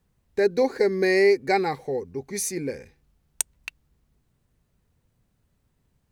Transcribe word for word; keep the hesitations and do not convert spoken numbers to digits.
Tedoxemee Ghana xɔ ɖokuisi le.